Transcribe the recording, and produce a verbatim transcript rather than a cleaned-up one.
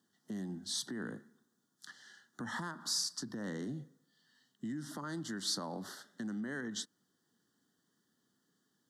in spirit. Perhaps today you find yourself in a marriage